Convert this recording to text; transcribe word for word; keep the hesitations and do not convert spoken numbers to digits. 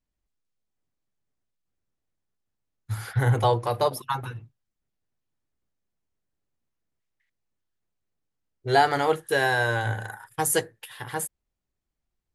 توقعتها بصراحة انت. لا، ما انا قلت آه، حاسك حاسك